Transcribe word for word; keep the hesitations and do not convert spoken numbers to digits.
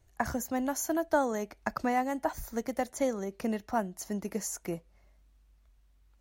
Achos mae'n noson Nadolig ac mae angen dathlu gyda'r teulu cyn i'r plant fynd i gysgu.